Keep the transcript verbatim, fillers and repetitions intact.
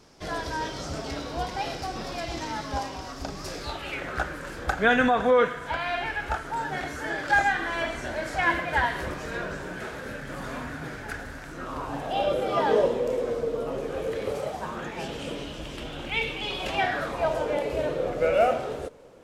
Vi har nummer sju. Huvudfunktionen sidare med käkar.